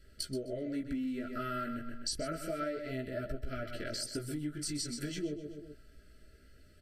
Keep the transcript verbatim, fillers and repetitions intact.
will only be on Spotify and Apple Podcasts. The, you can see some visual